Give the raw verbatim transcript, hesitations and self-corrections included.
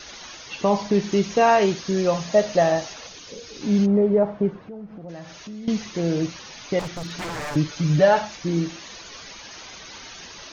Je pense que c'est ça et que en fait la une meilleure question pour l'artiste, euh, quel que soit le type d'art, c'est